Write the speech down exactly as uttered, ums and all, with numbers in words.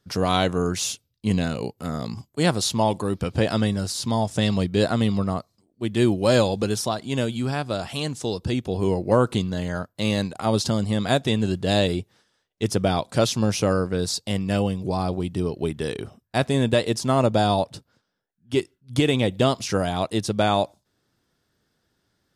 drivers, you know, um, we have a small group of people, I mean, a small family bit. I mean, we're not, we do well, but it's like, you know, you have a handful of people who are working there. And I was telling him at the end of the day, it's about customer service and knowing why we do what we do. At the end of the day, it's not about get, getting a dumpster out. It's about